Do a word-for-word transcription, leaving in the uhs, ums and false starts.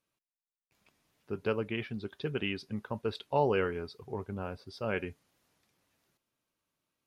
The delegation's activities encompassed all areas of organized society.